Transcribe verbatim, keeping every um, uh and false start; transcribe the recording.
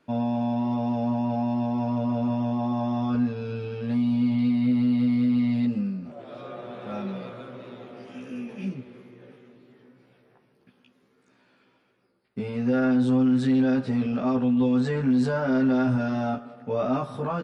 إذا زلزلت الأرض زلزالها وأخرج